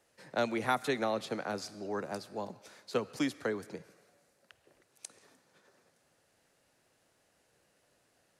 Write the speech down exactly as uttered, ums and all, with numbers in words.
And we have to acknowledge him as Lord as well. So please pray with me.